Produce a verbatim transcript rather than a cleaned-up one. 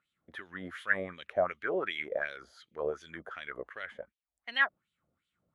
to reframe accountability as well as a new kind of oppression. And that